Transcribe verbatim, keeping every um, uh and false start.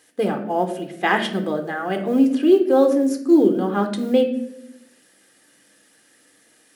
They are awfully fashionable now, and only three girls in school know how to make